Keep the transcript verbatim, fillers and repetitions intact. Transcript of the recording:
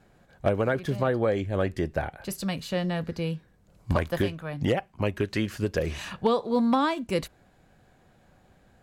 I went out of my way and I did that. Just to make sure nobody popped the finger in. Yeah, my good deed for the day. Well, well, my good